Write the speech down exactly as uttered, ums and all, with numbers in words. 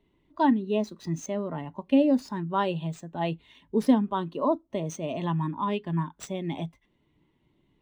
Jokainen Jeesuksen seuraaja kokee jossain vaiheessa tai useampaankin otteeseen elämän aikana sen, että